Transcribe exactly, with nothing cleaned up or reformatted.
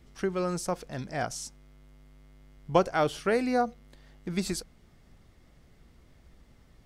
prevalence of M S. But Australia, which is